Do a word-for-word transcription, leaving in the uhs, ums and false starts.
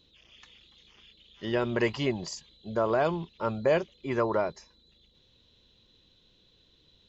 Llambrequins, de l'elm en verd i daurat.